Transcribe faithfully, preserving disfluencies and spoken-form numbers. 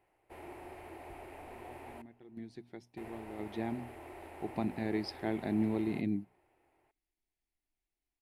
The Metal Music Festival World Jam Open Air is held annually in